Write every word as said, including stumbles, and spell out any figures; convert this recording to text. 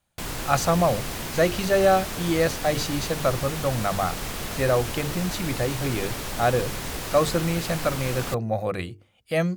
आसामाव जायखिजाया इ.एस.आइ.सि. सेन्टारफोर दं नामा जेराव केन्टिन सिबिथाय होयो आरो गावसोरनि सेन्टारनि रोखोम महरै एम.